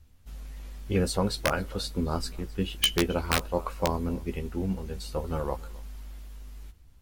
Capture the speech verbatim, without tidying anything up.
Ihre Songs beeinflussten maßgeblich spätere Hard-Rock-Formen wie den Doom und den Stoner Rock.